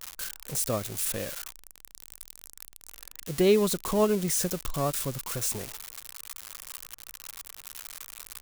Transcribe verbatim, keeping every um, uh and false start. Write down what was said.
and Starton Fair. A day was accordingly set apart for the christening.